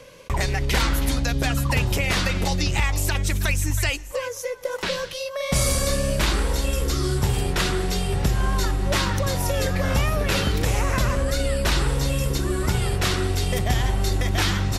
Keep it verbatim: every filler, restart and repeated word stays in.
And the cops do the best they can. They pull the axe out your face and say, was it the boogeyman? What was he wearing?